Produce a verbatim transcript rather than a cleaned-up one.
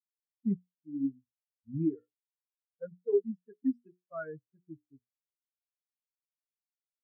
fifteen years. And so these statistics are statistics